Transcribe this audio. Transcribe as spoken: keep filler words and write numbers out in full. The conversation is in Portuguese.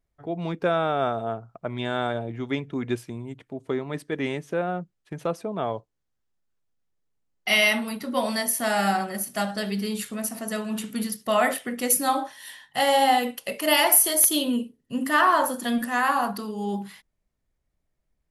marcou muito a, a minha juventude, assim, e, tipo, foi uma experiência sensacional. É muito bom nessa, nessa etapa da vida a gente começar a fazer algum tipo de esporte, porque senão é, cresce assim, em casa, trancado.